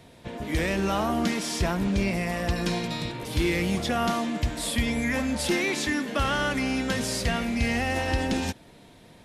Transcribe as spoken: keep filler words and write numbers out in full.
越老越想念，贴一张寻人启事，把你们想念。